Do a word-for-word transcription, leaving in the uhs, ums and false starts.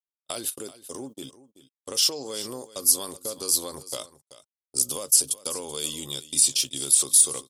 Альфред Рубель прошел войну от звонка до звонка с двадцать второго июня тысяча девятьсот сорок